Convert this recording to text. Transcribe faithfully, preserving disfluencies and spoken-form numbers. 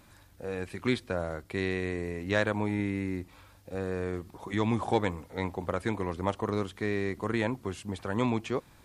eh, ciclista que ya era muy... Eh, yo muy joven en comparación con los demás corredores que corrían, pues me extrañó mucho